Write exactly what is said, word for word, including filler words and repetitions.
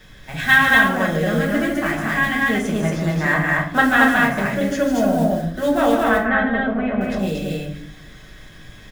ห้าวันเลยแล้วไม่ได้ถ่ายห้านาทีสิบนาทีนะมันมาถ่ายเป็นครึ่งชั่วโมงรู้เปล่าว่านั่นมันก็ไม่โอเค